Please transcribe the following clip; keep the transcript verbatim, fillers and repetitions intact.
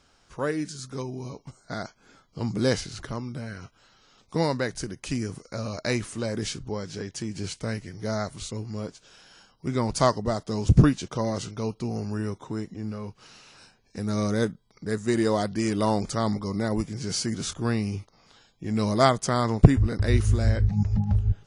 praises go up, them blessings come down. Going back to the key of uh, A flat, it's your boy J T, just thanking God for so much. We're going to talk about those preacher cards and go through them real quick, you know. And uh, that, that video I did a long time ago, now we can just see the screen. You know, a lot of times when people in A flat,